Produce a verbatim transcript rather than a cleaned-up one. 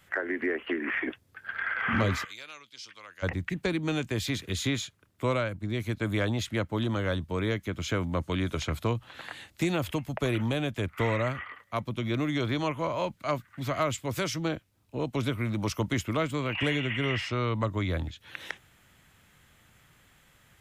καλή διαχείριση. Μάλιστα. Για να ρωτήσω τώρα κάτι. Τι περιμένετε εσείς, εσείς τώρα, επειδή έχετε διανύσει μια πολύ μεγάλη πορεία και το σέβομαι απολύτως αυτό, τι είναι αυτό που περιμένετε τώρα από τον καινούργιο δήμαρχο, που θα ας υποθέσουμε, όπως δείχνουν οι δημοσκοπήσεις τουλάχιστον, θα κλαίγεται ο κύριος Μπακογιάννης.